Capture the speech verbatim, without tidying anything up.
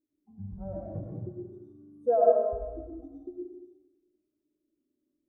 All right. So